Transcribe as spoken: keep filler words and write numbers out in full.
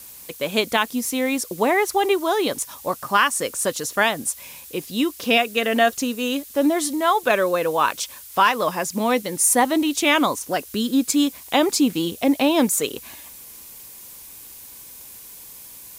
like the hit docuseries Where is Wendy Williams? Or classics such as Friends. If you can't get enough T V, then there's no better way to watch. Philo has more than seventy channels like B E T, M T V, and A M C.